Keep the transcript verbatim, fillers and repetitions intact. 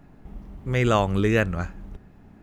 ไม่ลองเลื่อนวะ